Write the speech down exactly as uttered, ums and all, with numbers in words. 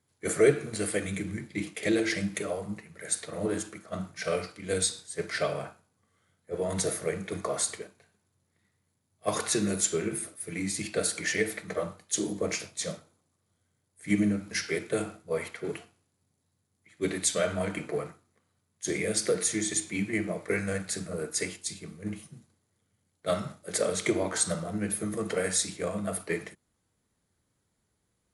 Wir freuten uns auf einen gemütlichen Kellerschenkeabend im Restaurant des bekannten Schauspielers Sepp Schauer. Er war unser Freund und Gastwirt. achtzehn Uhr zwölf verließ ich das Geschäft und rannte zur U-Bahn-Station. Vier Minuten später war ich tot. Ich wurde zweimal geboren. Zuerst als süßes Baby im April neunzehnhundertsechzig in München, dann als ausgewachsener Mann mit fünfunddreißig Jahren auf der